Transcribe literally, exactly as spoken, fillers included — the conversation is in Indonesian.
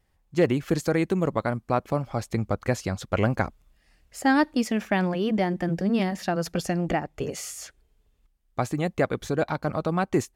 Jadi, Firstory itu merupakan platform hosting podcast yang super lengkap. Sangat user-friendly dan tentunya seratus persen gratis. Pastinya tiap episode akan otomatis